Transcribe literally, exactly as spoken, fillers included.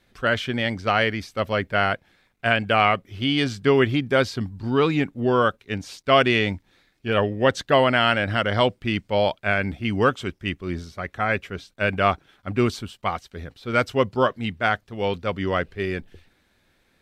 depression, anxiety, stuff like that. And uh, he is doing, he does some brilliant work in studying, you know, what's going on and how to help people. And he works with people. He's a psychiatrist. And uh, I'm doing some spots for him. So that's what brought me back to old W I P. And